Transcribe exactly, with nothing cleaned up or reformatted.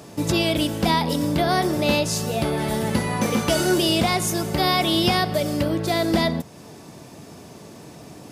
Cerita Indonesia bergembira sukaria penuh canda.